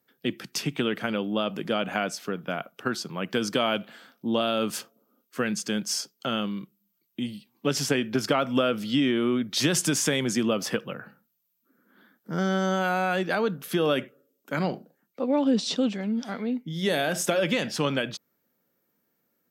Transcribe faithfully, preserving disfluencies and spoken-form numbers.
a particular kind of love that God has for that person. Like, does God love, for instance, um, let's just say, does God love you just the same as he loves Hitler? Uh, I, I would feel like, I don't. But we're all his children, aren't we? Yes. That, again, so in that